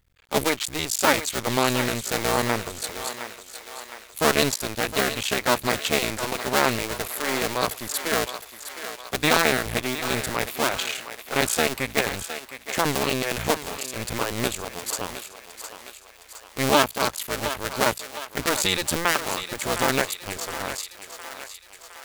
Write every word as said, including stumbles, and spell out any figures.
of which these sites were the monuments and the remembrances. For an instant I dared to shake off my chains and look around me with a free and lofty spirit, but the iron had eaten into my flesh, and I sank again, trembling and hopeless, into my miserable self. We left Oxford with regret, and proceeded to Matlock, which was our next place of rest.